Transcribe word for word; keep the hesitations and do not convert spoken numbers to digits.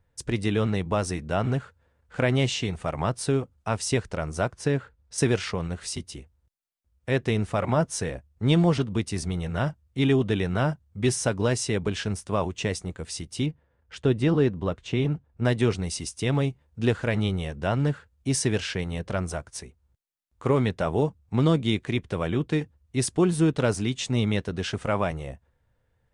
с определенной базой данных, хранящей информацию о всех транзакциях, совершенных в сети. Эта информация не может быть изменена или удалена без согласия большинства участников сети, что делает блокчейн надежной системой для хранения данных и совершения транзакций. Кроме того, многие криптовалюты используют различные методы шифрования,